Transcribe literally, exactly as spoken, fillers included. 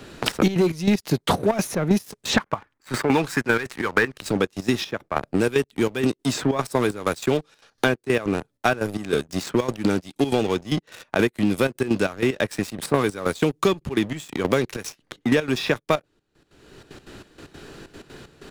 Il existe trois services Sherpa. Ce sont donc ces navettes urbaines qui sont baptisées Sherpa. Navettes urbaines Issoire sans réservation, interne à la ville d'Issoire du lundi au vendredi, avec une vingtaine d'arrêts accessibles sans réservation, comme pour les bus urbains classiques. Il y a le Sherpa